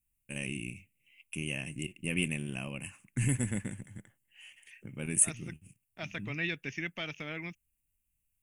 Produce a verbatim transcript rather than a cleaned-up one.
ahí que ya, ya, ya viene la hora. Me parece Hasta, que... hasta Ujú. con ello te sirve para saber algunos